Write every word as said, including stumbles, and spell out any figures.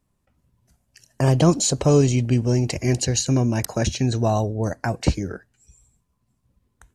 And I don't suppose you'd be willing to answer some of my questions while we're out here.